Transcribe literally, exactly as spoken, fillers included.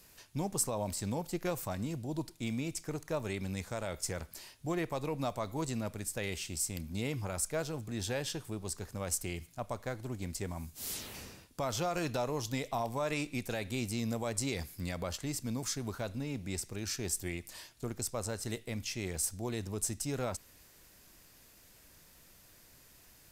Но, по словам синоптиков, они будут иметь кратковременный характер. Более подробно о погоде на предстоящие семь дней расскажем в ближайших выпусках новостей. А пока к другим темам. Пожары, дорожные аварии и трагедии на воде. Не обошлись минувшие выходные без происшествий. Только спасатели эм че эс более двадцати раз